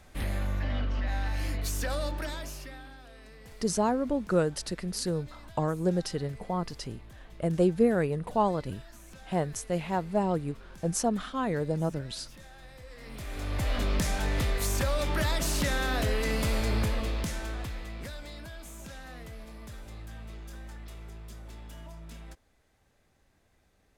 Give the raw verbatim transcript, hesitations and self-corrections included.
Desirable goods to consume are limited in quantity, and they vary in quality. Hence, they have value, and some higher than others.